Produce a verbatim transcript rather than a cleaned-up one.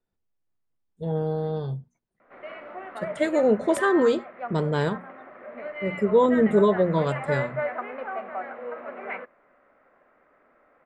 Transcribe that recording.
어, 저 태국은 코사무이 맞나요? 네, 그거는 들어본 것 같아요. 정립된 거죠.